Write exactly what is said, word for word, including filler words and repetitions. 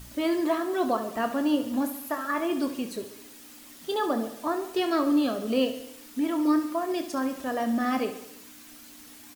Film राम्रो भए तापनि म साह्रै दुखी छु किनभने अन्त्यमा उनीहरूले मेरो मनपर्ने चरित्रलाई मारे।